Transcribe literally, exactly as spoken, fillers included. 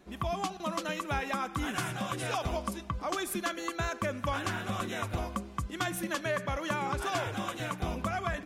Before one man on in my yaki, so boxing, I will see them in my camp. You might see them make Baruya, so